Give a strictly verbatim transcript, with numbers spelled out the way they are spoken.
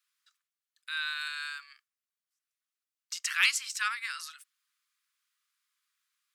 Ähm, die dreißig Tage, also